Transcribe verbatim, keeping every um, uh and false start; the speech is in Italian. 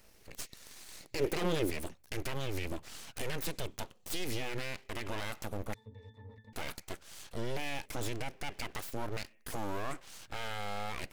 Entriamo nel vivo, entriamo nel vivo. Innanzitutto, chi viene regolato con questo act? Le cosiddette piattaforme core, eh,